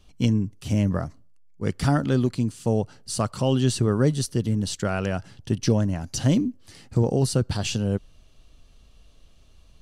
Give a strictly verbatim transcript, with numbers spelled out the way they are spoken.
in Canberra. We're currently looking for psychologists who are registered in Australia to join our team, who are also passionate